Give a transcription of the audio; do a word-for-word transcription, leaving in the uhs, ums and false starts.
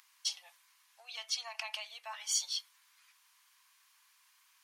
Où y a-t-il un quincaillier par ici ?